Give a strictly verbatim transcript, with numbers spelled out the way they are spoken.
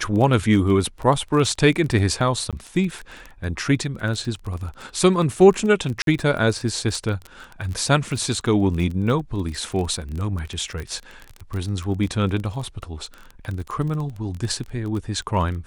Each one of you who is prosperous, take into his house some thief, and treat him as his brother, some unfortunate, and treat her as his sister, and San Francisco will need no police force and no magistrates. The prisons will be turned into hospitals, and the criminal will disappear with his crime,